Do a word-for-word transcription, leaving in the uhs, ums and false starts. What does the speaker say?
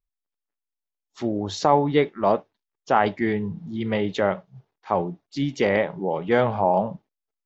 負收益率債券意味著投資者和央行